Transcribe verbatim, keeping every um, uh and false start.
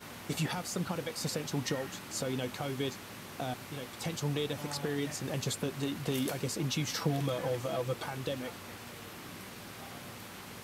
if you have some kind of existential jolt, so, you know, COVID, uh, you know, potential near-death experience, and, and just the, the, the, I guess, induced trauma of, of a pandemic,